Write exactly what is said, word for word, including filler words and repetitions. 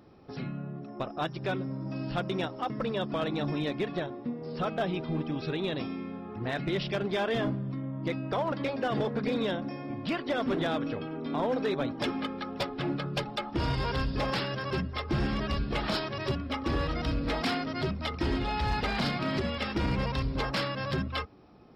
ਸੀ। ਪਰ ਅੱਜ ਕੱਲ ਸਾਡੀਆਂ ਆਪਣੀਆਂ ਪਾਲੀਆਂ ਹੋਈਆਂ ਗਿਰਜਾਂ ਸਾਡਾ ਹੀ ਖੂਨ ਚੂਸ ਰਹੀਆਂ ਨੇ। ਮੈਂ ਪੇਸ਼ ਕਰਨ ਜਾ ਰਿਹਾ ਕਿ ਕੌਣ ਕਹਿੰਦਾ ਮੁੱਕ ਗਈਆਂ ਗਿਰਜਾਂ ਪੰਜਾਬ ਚੋਂ। ਆਉਣ ਦੇ ਬਾਈ।